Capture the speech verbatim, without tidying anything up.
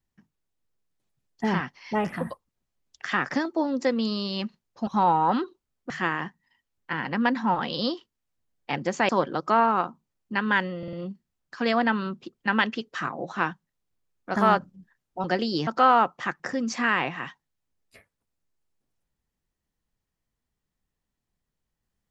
อ่าค่ะได้ค่ะค่ะเครื่องปรุงจะมีผงหอมนะคะอ่าน้ำมันหอยแอมจะใส่สดแล้วก็น้ำมันเขาเรียกว่าน้ำพริกน้ำมันพริกเผาค่ะแล้วก็อ่าผงกะหรี่แล้วก็ผักขึ้นฉ่ายค่ะ